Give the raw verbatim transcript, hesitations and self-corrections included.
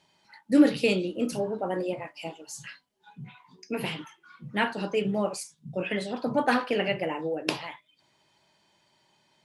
dumarkeennii inta ugu badan iyagaa careless ah ma fahamtay naagtu hadday moor qurxinayso horta badda halkii laga galaabo waa macaan